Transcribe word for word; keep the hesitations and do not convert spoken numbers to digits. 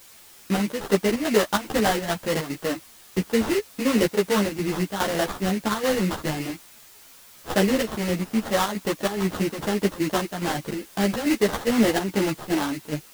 ma in questo periodo anche lei è afferente, e così lui le propone di visitare la C N Tower insieme. Salire su un edificio alto quasi cinquecentocinquanta metri è già di per sé un evento emozionante,